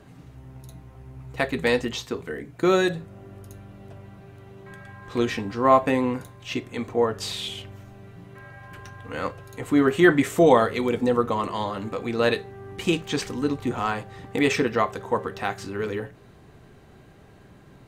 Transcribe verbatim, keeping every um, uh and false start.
Tech advantage still very good. Pollution dropping. Cheap imports. Well, if we were here before, it would have never gone on, but we let it peak just a little too high. Maybe I should have dropped the corporate taxes earlier.